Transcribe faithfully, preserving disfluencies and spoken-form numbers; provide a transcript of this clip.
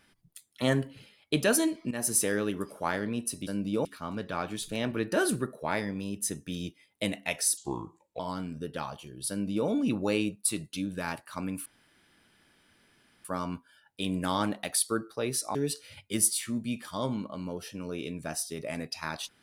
And it doesn't necessarily require me to be the only comma Dodgers fan, but it does require me to be an expert on the Dodgers. And the only way to do that coming from a non-expert place is to become emotionally invested and attached